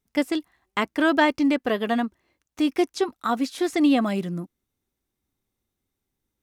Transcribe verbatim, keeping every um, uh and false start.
സർക്കസിൽ അക്രോബാറ്റിൻറെ പ്രകടനം തികച്ചും അവിശ്വസനീയമായിരുന്നു!